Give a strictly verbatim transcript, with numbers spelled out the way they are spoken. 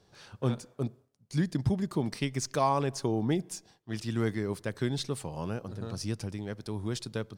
Und, ja. und die Leute im Publikum kriegen es gar nicht so mit, weil die schauen auf den Künstler vorne und mhm. dann passiert halt irgendwie, da hustet jemand